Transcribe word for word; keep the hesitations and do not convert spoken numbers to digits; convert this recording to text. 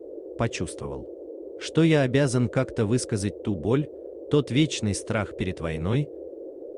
Почувствовал, что я обязан как-то высказать ту боль, тот вечный страх перед войной,